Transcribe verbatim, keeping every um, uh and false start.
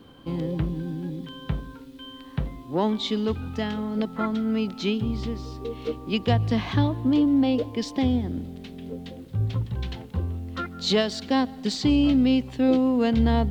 Won't you look down upon me, Jesus? You got to help me make a stand. Just got to see me through another